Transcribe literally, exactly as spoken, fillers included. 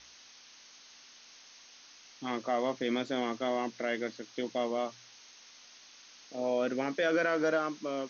हाँ, कावा फेमस है वहाँ का, आप ट्राई कर सकते हो कावा। और वहाँ पे अगर अगर आप